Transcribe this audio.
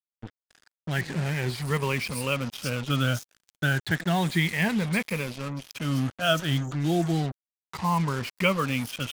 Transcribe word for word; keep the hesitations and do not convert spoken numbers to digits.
like uh, as Revelation eleven says, or the, the technology and the mechanisms to have a global commerce governing system